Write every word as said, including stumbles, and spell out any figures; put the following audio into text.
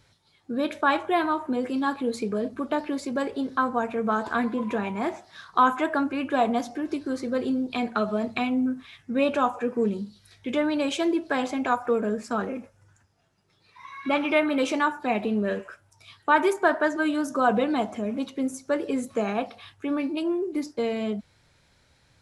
Wet five grams of milk in a crucible. Put a crucible in a water bath until dryness. After complete dryness, put the crucible in an oven and wait after cooling. Determination the percent of total solid. Then determination of fat in milk. For this purpose, we use Gorber method, which principle is that fermenting this, uh,